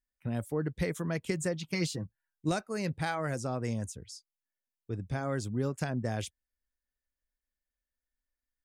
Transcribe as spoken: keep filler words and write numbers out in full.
Can I afford to pay for my kids' education? Luckily, Empower has all the answers. With Empower's real-time dashboard,